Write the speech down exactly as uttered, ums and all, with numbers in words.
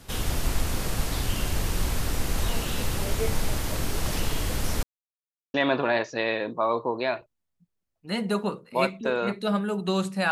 इसलिए मैं थोड़ा ऐसे भावुक हो गया। नहीं देखो, एक बहुत तो एक तो हम लोग दोस्त हैं।